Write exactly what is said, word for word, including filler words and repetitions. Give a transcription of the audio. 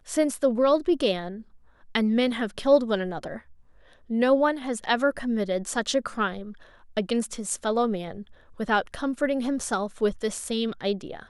Since the world began, and men have killed one another, no one has ever committed such a crime against his fellow man without comforting himself with this same idea.